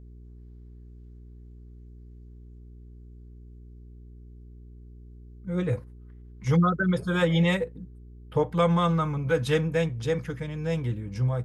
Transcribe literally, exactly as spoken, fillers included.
Öyle. Cuma'da mesela yine toplanma anlamında cemden cem kökeninden geliyor. Cuma